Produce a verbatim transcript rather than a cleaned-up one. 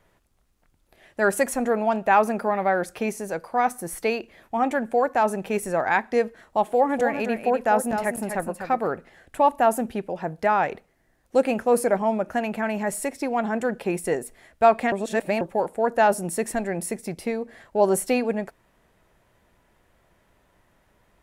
There are six hundred one thousand coronavirus cases across the state. one hundred four thousand cases are active, while four hundred eighty-four thousand Texans have recovered. twelve thousand people have died. Looking closer to home, McLennan County has six thousand one hundred cases. Bell County report four thousand six hundred sixty-two, while the state would